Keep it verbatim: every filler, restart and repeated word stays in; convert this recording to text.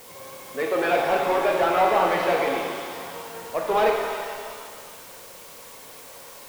नहीं तो मेरा घर छोड़कर जाना होगा हमेशा के लिए। और तुम्हारे